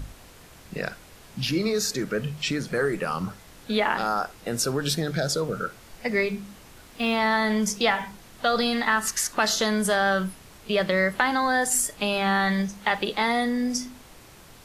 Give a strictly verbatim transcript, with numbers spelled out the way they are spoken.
Yeah. Jeannie is stupid. She is very dumb. Yeah. Uh, and so we're just going to pass over her. Agreed. And, yeah, Belding asks questions of the other finalists, and at the end,